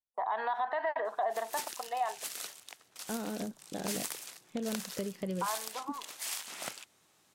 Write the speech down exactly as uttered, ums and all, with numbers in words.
انا خدت دراسات في الكليه على فكره. اه اه لا لا حلو، انا في التاريخ خلي بالك. عندهم